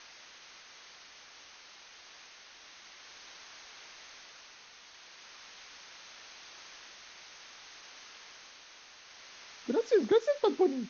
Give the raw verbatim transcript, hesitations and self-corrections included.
Gracias, gracias, Bad Bunny.